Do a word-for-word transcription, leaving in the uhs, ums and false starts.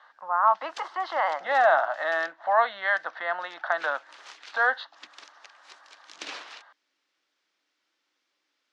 Wow, big decision. Yeah, and for a year, the family kind of searched